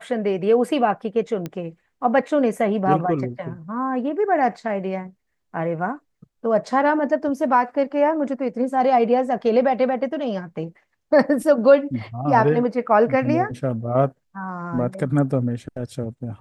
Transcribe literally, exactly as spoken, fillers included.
Option दे दिए उसी वाक्य के चुन के, और बच्चों ने सही बिल्कुल भाववाचक बिल्कुल। चुना। हाँ, ये भी बड़ा अच्छा आइडिया है। अरे वाह। तो अच्छा रहा मतलब तुमसे बात करके यार, मुझे तो इतने सारे आइडियाज अकेले बैठे बैठे तो नहीं आते। सो गुड कि हाँ अरे, आपने मुझे कॉल कर लिया। हमेशा बात हाँ बात नहीं, करना तो हमेशा अच्छा होता है।